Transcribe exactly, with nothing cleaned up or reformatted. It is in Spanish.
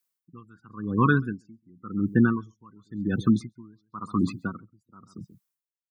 Los desarrolladores del sitio permiten a los usuarios enviar solicitudes para solicitar registrarse.